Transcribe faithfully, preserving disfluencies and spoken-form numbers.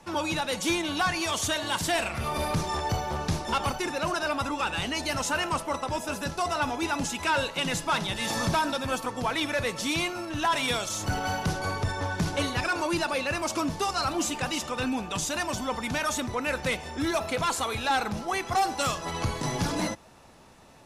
Movida de Jean Larios el Láser. A partir de la una de la madrugada, en ella nos haremos portavoces de toda la movida musical en España, disfrutando de nuestro Cuba Libre de Jean Larios. En la gran movida bailaremos con toda la música disco del mundo. Seremos los primeros en ponerte lo que vas a bailar muy pronto.